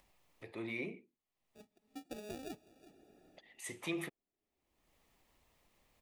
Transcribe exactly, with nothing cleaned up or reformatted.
بتقولي ايه؟ ستين